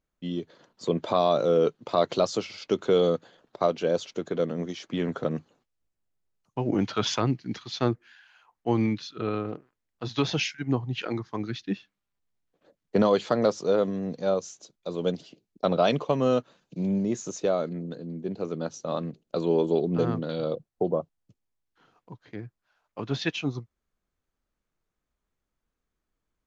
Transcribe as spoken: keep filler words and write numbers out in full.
wie so ein paar, äh, paar klassische Stücke, paar Jazzstücke dann irgendwie spielen können. Oh, interessant, interessant. Und äh, also du hast das Studium noch nicht angefangen, richtig? Genau, ich fange das ähm, erst, also wenn ich dann reinkomme, nächstes Jahr im, im Wintersemester an. Also so um Ah, den äh, Oktober. okay. Aber du hast jetzt schon so